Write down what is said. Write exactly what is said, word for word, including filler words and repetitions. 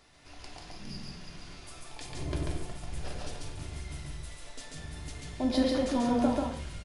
On dirait que t'es en longtemps.